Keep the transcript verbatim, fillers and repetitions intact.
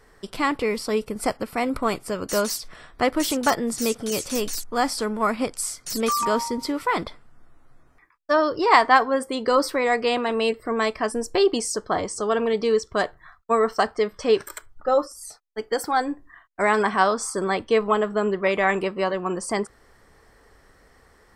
a counter so you can set the friend points of a ghost by pushing buttons, making it take less or more hits to make the ghost into a friend. So yeah, that was the Ghost Radar game I made for my cousin's babies to play. So what I'm going to do is put more reflective tape ghosts, like this one, around the house, and like give one of them the radar and give the other one the sense.